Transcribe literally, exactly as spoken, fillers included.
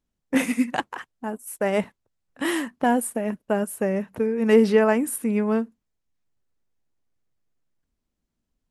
Tá certo, tá certo, tá certo. Energia lá em cima.